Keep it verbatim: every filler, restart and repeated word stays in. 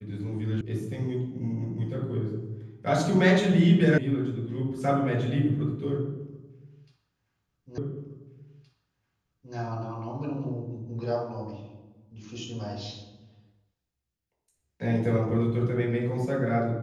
no Village, esse tem muito, muita coisa. Eu acho que o Mad Lib era Village do grupo, sabe o Mad Lib, o produtor? Não, não, nome não, não, não gravo o nome. Difícil demais. É, então é um produtor também bem consagrado.